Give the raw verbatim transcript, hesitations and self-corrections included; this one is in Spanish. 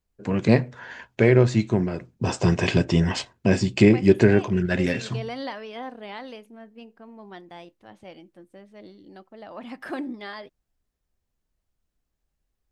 por qué, pero sí con ba- bastantes latinos. Así que Pues yo es te que recomendaría eso. Miguel en la vida real es más bien como mandadito a hacer, entonces él no colabora con nadie.